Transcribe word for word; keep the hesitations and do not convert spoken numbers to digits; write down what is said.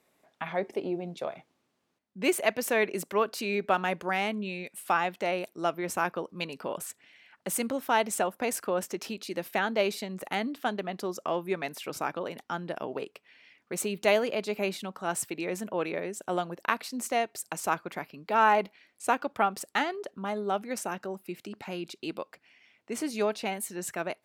I hope that you enjoy. This episode is brought to you by my brand new five-day Love Your Cycle mini course, a simplified self-paced course to teach you the foundations and fundamentals of your menstrual cycle in under a week. Receive daily educational class videos and audios, along with action steps, a cycle tracking guide, cycle prompts, and my Love Your Cycle fifty-page ebook. This is your chance to discover